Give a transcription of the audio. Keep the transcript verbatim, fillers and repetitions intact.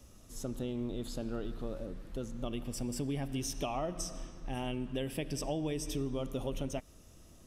something if sender equal uh, does not equal someone. So we have these guards, and their effect is always to revert the whole transaction.